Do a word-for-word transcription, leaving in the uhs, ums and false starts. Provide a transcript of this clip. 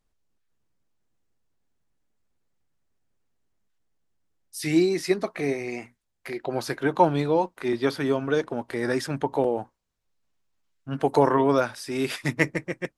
Sí, siento que, que como se crió conmigo, que yo soy hombre, como que la hice un poco, un poco ruda, sí.